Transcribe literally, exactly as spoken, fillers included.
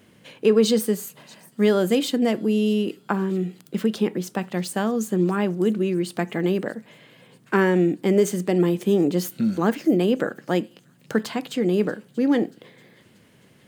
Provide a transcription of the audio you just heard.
It was just this realization that we, um, if we can't respect ourselves, then why would we respect our neighbor? Um, and this has been my thing. Just hmm. love your neighbor. Like, protect your neighbor. We went